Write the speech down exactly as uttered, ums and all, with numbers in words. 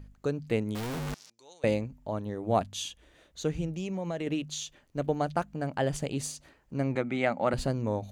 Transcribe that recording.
continue going on your watch. So, hindi mo marireach na pumatak ng alas sais ng gabi ang orasan mo